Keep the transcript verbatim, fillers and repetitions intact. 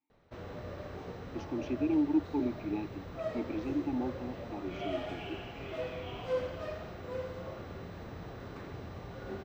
Es considera un grup polifinètic i presenta moltes variacions de tipus.